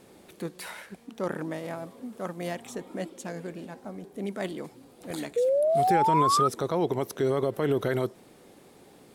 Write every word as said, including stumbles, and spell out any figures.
torme ja tormijärgset metsa küll, aga mitte nii palju õnneks. No tead on, et sa oled ka kaugematki väga palju käinud